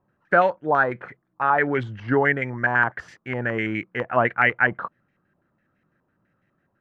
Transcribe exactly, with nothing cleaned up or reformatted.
felt like I was joining Max in a like I I